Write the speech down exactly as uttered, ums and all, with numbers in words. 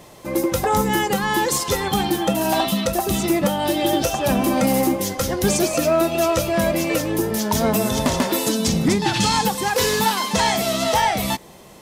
No harás que vuelva, te quisiera y estaré, siempre se hace otro cariño. Y la pala hacia arriba.